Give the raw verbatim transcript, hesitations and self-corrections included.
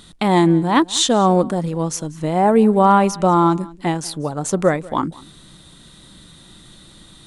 And that showed that he was a very wise bug as well as a brave one.